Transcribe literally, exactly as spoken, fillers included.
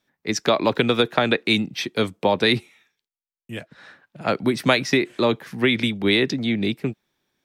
it's got like another kind of inch of body. Yeah. Uh, which makes it like really weird and unique. And